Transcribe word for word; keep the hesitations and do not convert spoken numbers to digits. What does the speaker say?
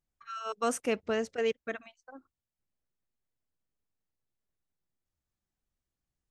¿Vos que puedes pedir permiso?